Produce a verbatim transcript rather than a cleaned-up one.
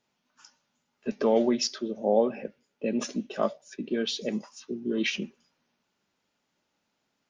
The doorways to the hall have densely carved figures and foliation.